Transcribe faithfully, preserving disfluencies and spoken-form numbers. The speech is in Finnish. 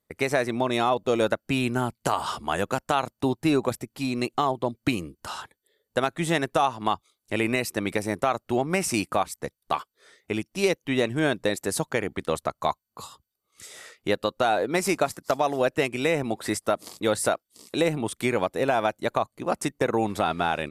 Kesäisin monia autoilijoita piinaa tahma, joka tarttuu tiukasti kiinni auton pintaan. Tämä kyseinen tahma, eli neste, mikä siihen tarttuu, on mesikastetta, eli tiettyjen hyönteisten sokeripitoista kakkaa. Ja tota, mesikastetta valuu etenkin lehmuksista, joissa lehmuskirvat elävät ja kakkivat sitten runsain määrin